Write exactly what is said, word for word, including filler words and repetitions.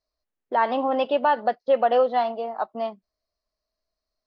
Planning होने के बाद बच्चे बड़े हो जाएंगे अपने।